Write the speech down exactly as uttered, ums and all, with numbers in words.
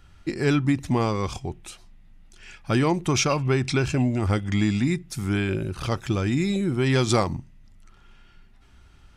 אלביט מערכות. היום תושב בית לחם הגלילית וחקלאי ויזם.